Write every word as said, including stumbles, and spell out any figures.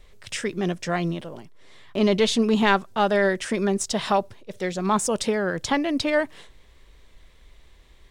treatment of dry needling. In addition, we have other treatments to help if there's a muscle tear or a tendon tear.